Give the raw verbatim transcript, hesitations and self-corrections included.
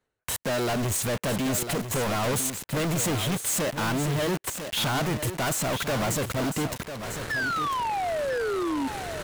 Der Landeswetterdienst gibt voraus, wenn diese Hitze anhält, schadet das auch der Wasserqualität.